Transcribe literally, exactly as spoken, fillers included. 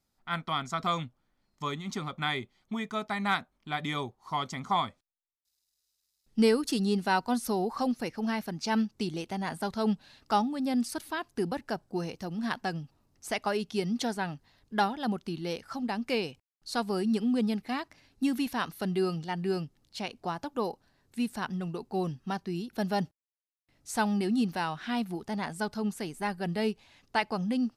an toàn giao thông. Với những trường hợp này, nguy cơ tai nạn là điều khó tránh khỏi. Nếu chỉ nhìn vào con số không phẩy không hai phần trăm tỷ lệ tai nạn giao thông có nguyên nhân xuất phát từ bất cập của hệ thống hạ tầng, sẽ có ý kiến cho rằng đó là một tỷ lệ không đáng kể so với những nguyên nhân khác như vi phạm phần đường, làn đường, chạy quá tốc độ, vi phạm nồng độ cồn, ma túy, vân vân. Song nếu nhìn vào hai vụ tai nạn giao thông xảy ra gần đây tại Quảng Ninh